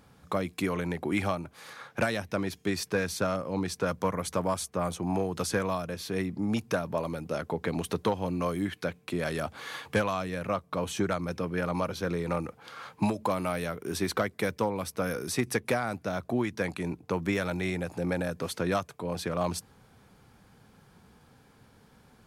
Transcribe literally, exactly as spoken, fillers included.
Kaikki oli niinku ihan räjähtämispisteessä omistajaporrasta vastaan sun muuta selaades. Ei mitään valmentajakokemusta tohon noin yhtäkkiä ja pelaajien rakkaus, sydämet on vielä Marcelinon mukana ja siis kaikkea tollasta. Sitten se kääntää kuitenkin ton vielä niin, että ne menee tosta jatkoon siellä Amsterdamissa.